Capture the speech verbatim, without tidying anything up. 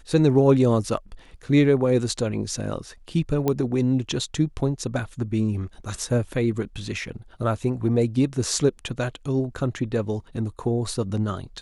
Send the royal yards up. Clear away the studding sails. Keep her with the wind just two points abaft the beam. That's her favourite position, and I think we may give the slip to that old country devil in the course of the night.